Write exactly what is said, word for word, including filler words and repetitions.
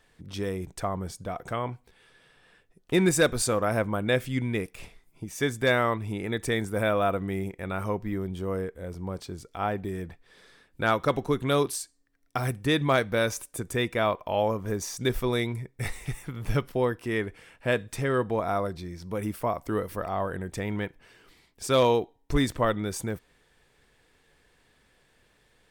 j thomas dot com. In this episode, I have my nephew, Nick. He sits down, he entertains the hell out of me, and I hope you enjoy it as much as I did. Now, a couple quick notes. I did my best to take out all of his sniffling. The poor kid had terrible allergies, but he fought through it for our entertainment. So please pardon the sniff.